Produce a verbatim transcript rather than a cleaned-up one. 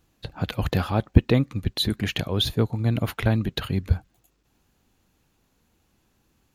Hat auch der Rat Bedenken bezüglich der Auswirkungen auf Kleinbetriebe?